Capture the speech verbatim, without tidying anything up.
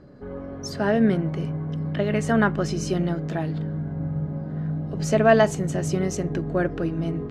Suavemente, regresa a una posición neutral. Observa las sensaciones en tu cuerpo y mente.